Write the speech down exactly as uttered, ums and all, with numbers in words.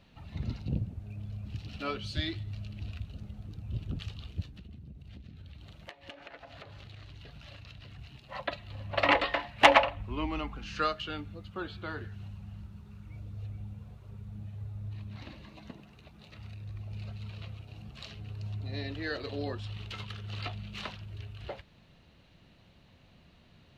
Another seat. Aluminum construction, looks pretty sturdy. And here are the oars.